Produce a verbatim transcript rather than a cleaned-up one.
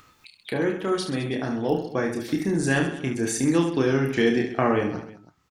Characters may be unlocked by defeating them in the single-player Jedi Arena.